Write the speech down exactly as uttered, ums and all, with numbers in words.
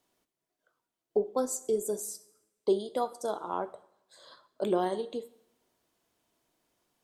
Opus is a state of the art loyalty